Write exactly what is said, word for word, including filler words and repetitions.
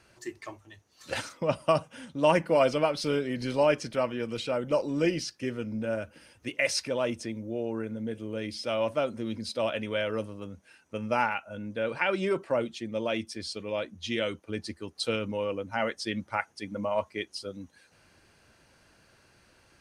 company. Well, likewise, I'm absolutely delighted to have you on the show, not least given uh, the escalating war in the Middle East. So I don't think we can start anywhere other than than that. And uh, how are you approaching the latest sort of like geopolitical turmoil and how it's impacting the markets? And